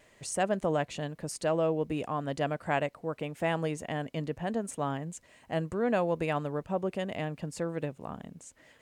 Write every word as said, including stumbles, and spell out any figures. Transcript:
seventh election, Costello will be on the Democratic Working Families and Independence lines, and Bruno will be on the Republican and Conservative lines.